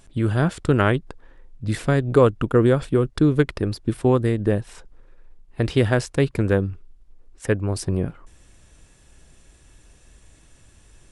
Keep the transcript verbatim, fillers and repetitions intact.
You have tonight defied God to carry off your two victims before their death, and he has taken them, said Monseigneur.